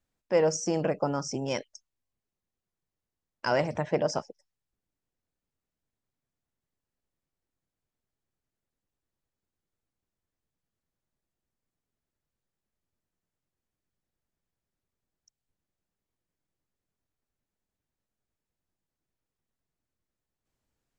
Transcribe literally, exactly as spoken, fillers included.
pero sin reconocimiento. A ver, esta es filosófica.